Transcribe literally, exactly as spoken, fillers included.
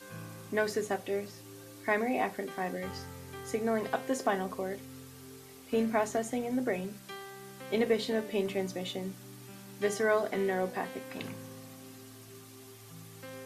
nociceptors, primary afferent fibers, signaling up the spinal cord, pain processing in the brain, inhibition of pain transmission, visceral and neuropathic pain.